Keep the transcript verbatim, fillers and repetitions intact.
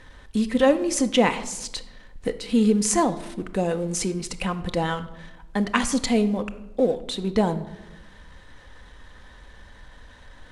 He could only suggest that he himself would go and see Mister Camperdown and ascertain what ought to be done.